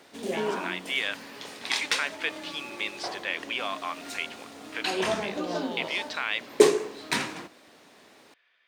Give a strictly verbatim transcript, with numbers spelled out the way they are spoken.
Yeah. It's an idea. If you type fifteen mins today, we are on page one. fifteen mins. If you type